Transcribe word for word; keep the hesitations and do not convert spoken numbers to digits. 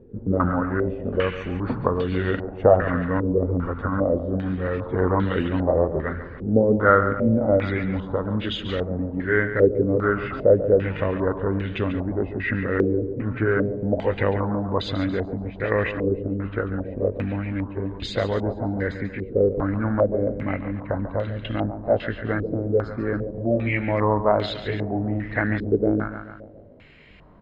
نمایش و فروش برای شهروندان و هموطنان عزیزمون در تهران و ایران قرار دادن. ما در این عرضه مستقیم که صورت میگیره در کنارش سعی کردیم فعالیت‌های جانبی داشته باشیم برای اینکه مخاطبانمون با صنعت بیشتر آشنا بشن. یکی از مشکلات ما اینه که سواد صنعتی کشور پایین اومده، مردم کمتر میتونن تشخیص بدن صنعتی بومی ما رو و از غیر بومی تمیز بدن.